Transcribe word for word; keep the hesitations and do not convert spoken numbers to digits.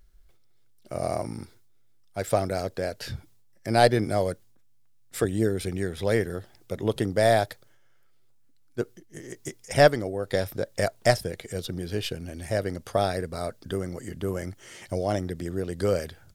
um, I found out that, and I didn't know it for years and years later, but looking back, the, it, having a work ethic as a musician and having a pride about doing what you're doing and wanting to be really good